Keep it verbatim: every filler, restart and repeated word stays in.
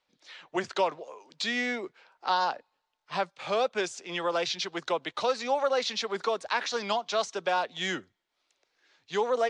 with God? Do you uh, have purpose in your relationship with God? Because your relationship with God's actually not just about you. Your relationship